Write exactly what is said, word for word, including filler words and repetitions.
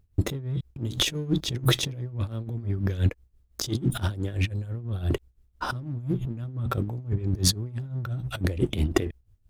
Entebbe nikyo kirikukirayo obuhangwa omu Uganda kiri aha nyanja Nalubaale hamwe n'amaka g'omwebembezi w'eihanga agari Entebbe.